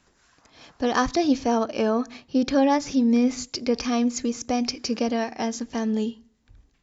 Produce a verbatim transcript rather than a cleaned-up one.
But after he fell ill, he told us he missed the times we spent together as a family.